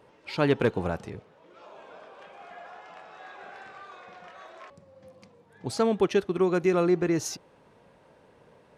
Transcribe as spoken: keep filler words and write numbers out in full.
Šalje preko vratiju. U samom početku drugoga dijela Liberije